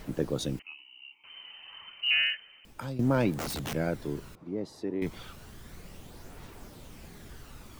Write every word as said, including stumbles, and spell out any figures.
tante cose in... Hai mai desiderato di essere